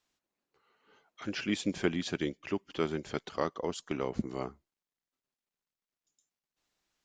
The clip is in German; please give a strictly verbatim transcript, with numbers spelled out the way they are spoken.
Anschließend verließ er den Klub, da sein Vertrag ausgelaufen war.